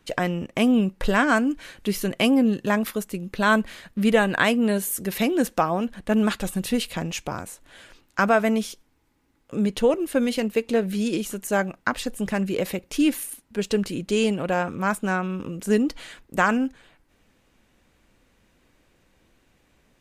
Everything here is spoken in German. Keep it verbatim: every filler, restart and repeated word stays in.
einen engen Plan, durch so einen engen langfristigen Plan wieder ein eigenes Gefängnis bauen, dann macht das natürlich keinen Spaß. Aber wenn ich Methoden für mich entwickle, wie ich sozusagen abschätzen kann, wie effektiv bestimmte Ideen oder Maßnahmen sind, dann